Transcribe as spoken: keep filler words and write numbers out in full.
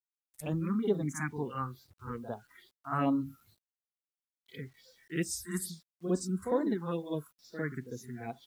And let me give an example of um, that. Um, okay. It's it's what's important about well, sorry to this and that.